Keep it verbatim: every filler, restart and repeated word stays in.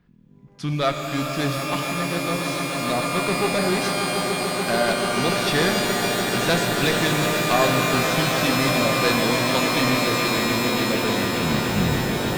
Toen dat ik in twintig achttien was, naar Pukkelpop ben geweest, uh, mocht je zes blikken aan een sushi meegemaakt bij de van twee meter.